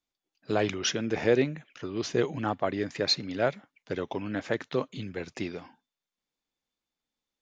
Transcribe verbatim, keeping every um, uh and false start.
La ilusión de Hering produce una apariencia similar, pero con un efecto invertido.